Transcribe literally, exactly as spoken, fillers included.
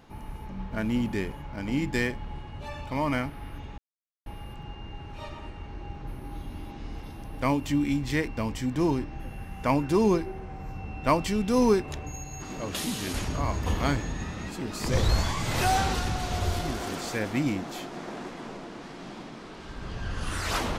I need that. I need that. Come on now. Don't you eject. Don't you do it. Don't do it. Don't you do it. Oh, she just, oh, man. She was sad. She was a savage.